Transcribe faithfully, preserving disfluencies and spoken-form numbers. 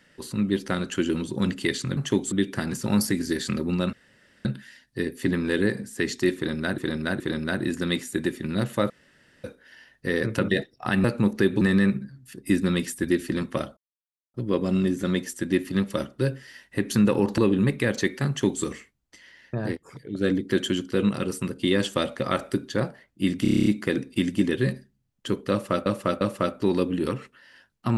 olsun. Bir tane çocuğumuz on iki yaşında. Çok bir tanesi on sekiz yaşında. Bunların e, filmleri, seçtiği filmler, filmler, filmler, izlemek istediği filmler farklı. Hı E, hı. tabii ancak noktayı bu nenin izlemek istediği film farklı. Babanın izlemek istediği film farklı. Hepsinde orta olabilmek gerçekten çok zor. E, Evet. Özellikle çocukların arasındaki yaş farkı arttıkça ilgi ilgileri çok daha farklı farklı farklı olabiliyor. Ama